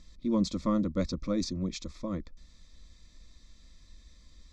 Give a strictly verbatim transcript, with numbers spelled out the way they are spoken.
He wants to find a better place in which to fight.